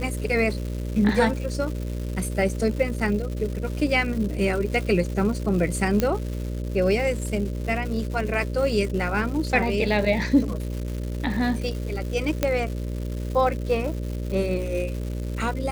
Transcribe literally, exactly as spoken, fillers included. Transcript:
tienes que ver. Ajá. Yo incluso hasta estoy pensando, yo creo que ya eh, ahorita que lo estamos conversando, que voy a sentar a mi hijo al rato y la vamos para a ver. Para que la vea. Ajá. Sí, que la tiene que ver porque eh, habla